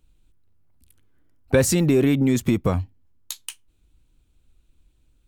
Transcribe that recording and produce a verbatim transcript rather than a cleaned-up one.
Person dey read newspaper.